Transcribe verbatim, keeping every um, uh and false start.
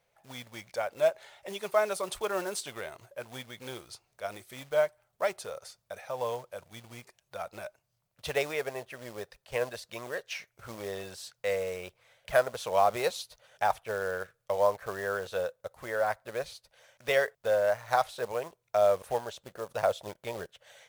weed week dot net, and you can find us on Twitter and Instagram at Weed Week News. Got any feedback? Write to us at hello at weed week dot net. Today we have an interview with Candace Gingrich, who is a cannabis lobbyist after a long career as a, a queer activist. They're the half-sibling of former Speaker of the House, Newt Gingrich.